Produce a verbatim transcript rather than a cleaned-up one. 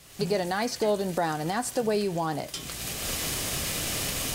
You get a nice golden brown, and that's the way you want it.